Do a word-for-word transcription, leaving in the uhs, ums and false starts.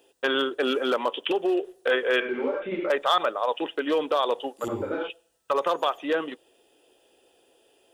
لما تطلبوا الوقت يبقى يتعمل على طول في اليوم ده على طول، ما نستناش ثلاث اربع ايام